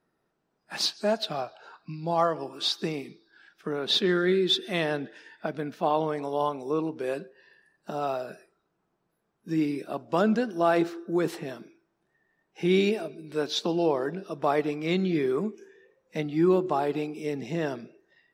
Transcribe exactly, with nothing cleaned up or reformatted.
That's, that's a marvelous theme for a series, and I've been following along a little bit. Uh, the abundant life with Him. He, that's the Lord, abiding in you, and you abiding in Him.